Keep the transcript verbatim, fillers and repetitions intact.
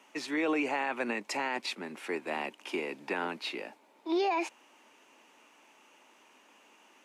You really have an attachment for that kid, don't you? Yes.